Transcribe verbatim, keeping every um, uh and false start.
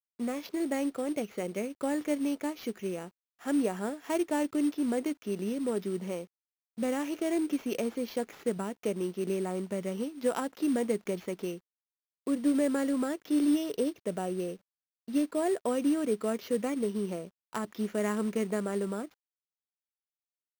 National bank contact centre call करने का शुक्रिया। हम यहाँ हर कारकुन की मदद के लिए मौजूद हैं। बराह करम किसी ऐसे शख्स से बात करने के लिए लाइन पर रहें जो आपकी मदद कर सके। उर्दू में मालूमात के लिए एक दबाइए। ये कॉल ऑडियो रिकॉर्ड शुदा नहीं है। आपकी फराहम करदा मालूमात